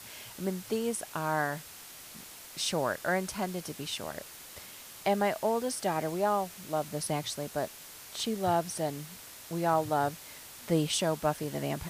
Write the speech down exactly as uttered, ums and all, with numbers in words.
I mean, these are short, or intended to be short. And my oldest daughter, we all love this actually, but she loves, and we all love the show Buffy the Vampire